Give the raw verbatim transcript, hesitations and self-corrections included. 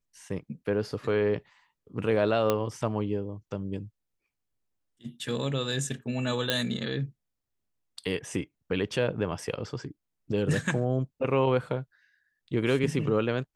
Sí, pero eso fue regalado Samoyedo también. Y choro, debe ser como una bola de nieve. Eh, sí, pelecha demasiado, eso sí. De verdad es como un perro oveja. Yo creo que sí, probablemente